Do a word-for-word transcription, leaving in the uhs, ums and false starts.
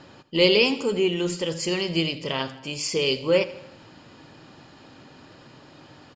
L'elenco di illustrazioni di ritratti segue.